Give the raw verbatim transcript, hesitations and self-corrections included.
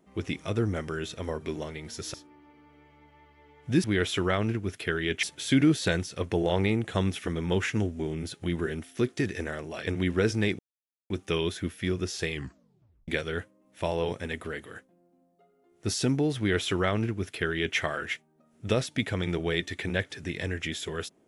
with the other members of our belonging society. This we are surrounded with carriage. Pseudo sense of belonging comes from emotional wounds we were inflicted in our life, and we resonate with those who feel the same. Together, follow an egregore. The symbols we are surrounded with carry a charge, thus becoming the way to connect to the energy source.